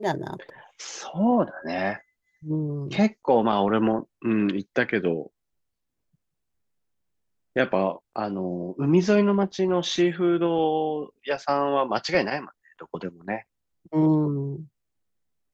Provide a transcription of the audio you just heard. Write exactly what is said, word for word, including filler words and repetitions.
だなと。そうだね。うん、結構まあ俺も、うん、行ったけど、やっぱ、あの、海沿いの町のシーフード屋さんは間違いないもんね。どこでもね。うん。